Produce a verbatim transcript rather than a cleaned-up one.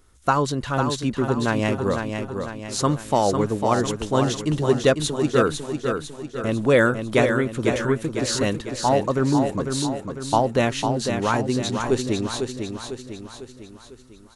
thousand times thousand deeper times than Niagara. Niagara. Some fall Some where the waters where plunged the into the depths of the earth, and where, and gathering for the terrific descent, descent, all other movements, all dashings and writhings and twistings,